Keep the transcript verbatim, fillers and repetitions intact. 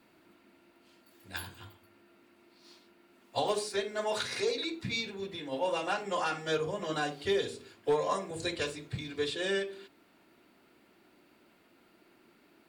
نه آقا سن ما خیلی پیر بودیم آقا و من نعمره ننکس. قرآن گفته کسی پیر بشه